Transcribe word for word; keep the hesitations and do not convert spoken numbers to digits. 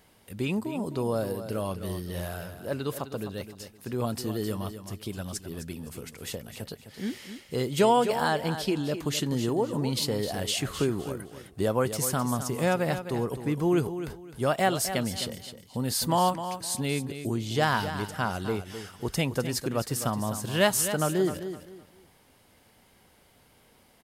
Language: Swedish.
bingo, och då drar vi, eller då fattar du direkt, för du har en teori om att killarna skriver bingo först och tjejerna Katrin. Mm. Jag är en kille på tjugonio år och min tjej är tjugosju år. Vi har varit tillsammans i över ett år och vi bor ihop. Jag älskar min tjej. Hon är smart, snygg och jävligt härlig och tänkte att vi skulle vara tillsammans resten av livet.